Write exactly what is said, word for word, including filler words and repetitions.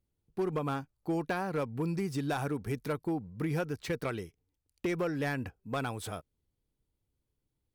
पूर्वमा कोटा र बुन्दी जिल्लाहरूभित्रको बृहद् क्षेत्रले टेबलल्यान्ड बनाउँछ।